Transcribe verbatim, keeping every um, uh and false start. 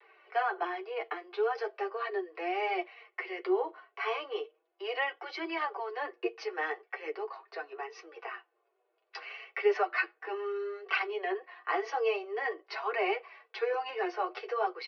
가 많이 안 좋아졌다고 하는데 그래도 다행히 일을 꾸준히 하고는 있지만 그래도 걱정이 많습니다. 그래서 가끔 다니는 안성에 있는 절에 조용히 가서 기도하고